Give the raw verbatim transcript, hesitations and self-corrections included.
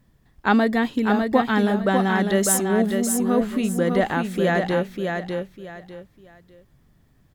Amegaxi la kpɔ alẽgbalẽ aɖe si wovu heƒui gbe ɖe afi aɖe.